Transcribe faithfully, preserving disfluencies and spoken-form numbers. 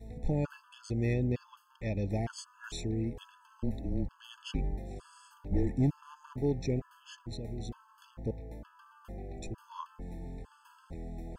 Point the man at a advisory were inevitable generations of his people.